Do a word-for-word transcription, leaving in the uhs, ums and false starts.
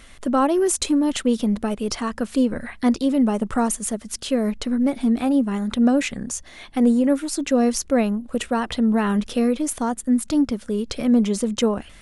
The body was too much weakened by the attack of fever, and even by the process of its cure, to permit him any violent emotions, and the universal joy of spring, which wrapped him round, carried his thoughts instinctively to images of joy.